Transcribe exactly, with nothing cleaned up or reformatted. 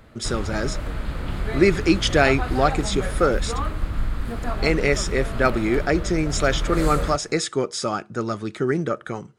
themselves as. Live each day like it's your first. N S F W eighteen slash twenty-one plus escort site, the lovely Corinne dot com.